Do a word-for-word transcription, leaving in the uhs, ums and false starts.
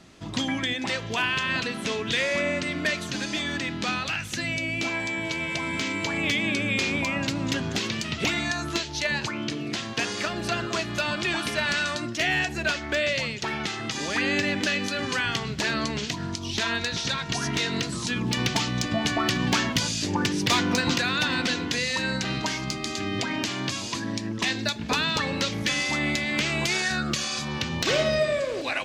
Cooling it while it's old lady makes for the beauty parlor scene. Here's the chap that comes on with a new sound, tears it up big when it makes around town. Shiny shark skin suit, sparkling diamond pins, and a pound of fin. Woo! What a